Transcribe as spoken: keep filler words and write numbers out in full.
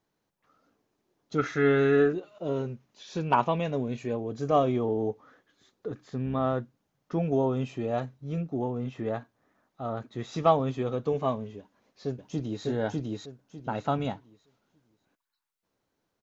就是嗯、呃是哪方面的文学？我知道有呃什么中国文学、英国文学，呃，就西方文学和东方文学，是具体是具体是哪一方面？